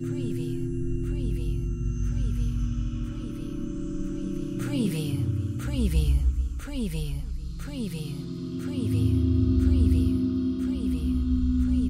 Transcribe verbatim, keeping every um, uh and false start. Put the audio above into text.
Preview, preview, preview, preview, preview, preview, preview, preview, preview, preview, preview, preview, preview,